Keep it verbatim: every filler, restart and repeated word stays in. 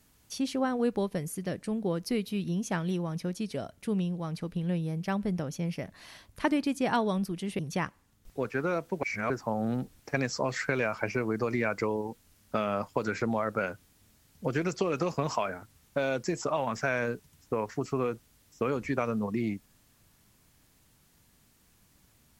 七十万微博粉丝的中国最具影响力网球记者、著名网球评论员张奋斗先生，他对这届澳网组织评价：我觉得不管是从 Tennis Australia 还是维多利亚州，呃，或者是墨尔本，我觉得做的都很好呀。呃，这次澳网赛所付出的所有巨大的努力，